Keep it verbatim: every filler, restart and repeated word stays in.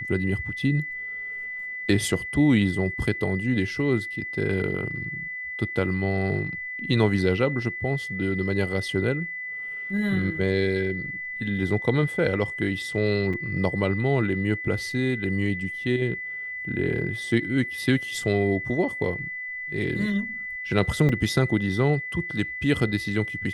Vladimir Poutine. Et surtout, ils ont prétendu des choses qui étaient euh, totalement inenvisageables, je pense, de, de manière rationnelle. Hmm. Mais ils les ont quand même fait, alors qu'ils sont normalement les mieux placés, les mieux éduqués. Les... C'est eux, c'est eux qui sont au pouvoir, quoi. Et Hmm. j'ai l'impression que depuis cinq ou dix ans, toutes les pires décisions qui puissent